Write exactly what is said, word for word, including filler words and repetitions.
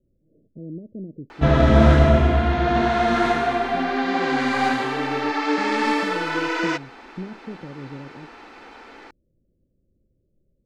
Ale matematicky...